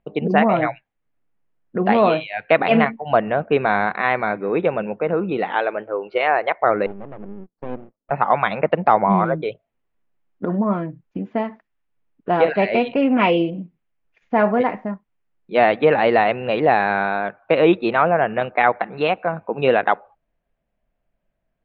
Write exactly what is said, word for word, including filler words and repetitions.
có chính Đúng xác hay rồi, không. đúng Tại rồi. vì à, cái bản năng Em của mình đó, khi mà ai mà gửi cho mình một cái thứ gì lạ là mình thường sẽ là nhấp vào liền để mà mình xem, nó thỏa mãn cái tính tò mò đó ừ, chị. đúng rồi, chính xác. Với Là cái cái lại cái này sao với lại sao? và với lại là em nghĩ là cái ý chị nói đó là nâng cao cảnh giác á, cũng như là đọc